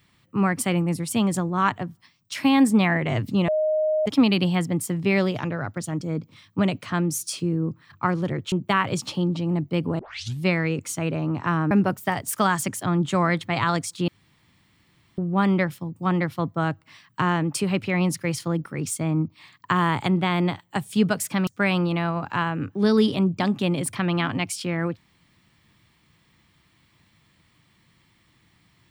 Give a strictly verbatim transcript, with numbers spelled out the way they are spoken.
more exciting things we're seeing is a lot of trans narrative. You know, the community has been severely underrepresented when it comes to our literature. That is changing in a big way. Very exciting. Um, from books that Scholastic's own George by Alex G. Wonderful, wonderful book. Um, To Hyperion's Gracefully Grayson. Uh, and then a few books coming spring. You know, um, Lily and Duncan is coming out next year, which